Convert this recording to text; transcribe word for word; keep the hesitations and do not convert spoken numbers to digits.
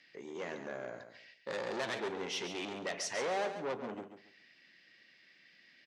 ilyen levegőminőségi index helyett volt mondjuk